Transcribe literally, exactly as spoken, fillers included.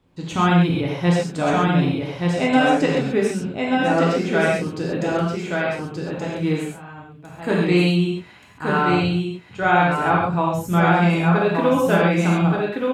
to try and get your hip down, get your hip down. En als dit person, en als dit traits will do, adulty traits will do, adulty could be, could be drugs, alcohol, smoking, but it could also be some, but it could